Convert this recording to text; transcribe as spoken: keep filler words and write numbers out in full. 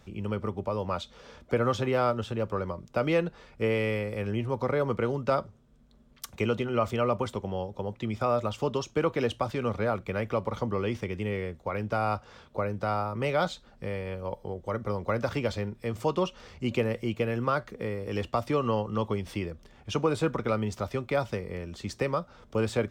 y no me he preocupado más, pero no sería, no sería problema. También eh, en el mismo correo me pregunta que lo tiene, al final lo ha puesto como, como optimizadas las fotos, pero que el espacio no es real, que en iCloud, por ejemplo, le dice que tiene cuarenta megas, eh, o, o perdón, cuarenta gigas en, en fotos, y que, y que en el Mac eh, el espacio no, no coincide. Eso puede ser porque la administración que hace el sistema puede ser